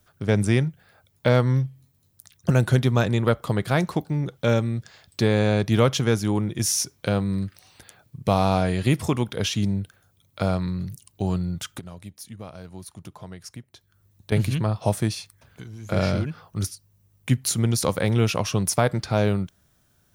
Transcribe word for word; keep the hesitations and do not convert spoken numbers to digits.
Wir werden sehen. Ähm, und dann könnt ihr mal in den Webcomic reingucken. Ähm, der, die deutsche Version ist ähm, bei Reprodukt erschienen. Ähm, und genau, gibt es überall, wo es gute Comics gibt. Denke mhm. ich mal, hoffe ich. Wie äh, schön. Und es gibt zumindest auf Englisch auch schon einen zweiten Teil. Und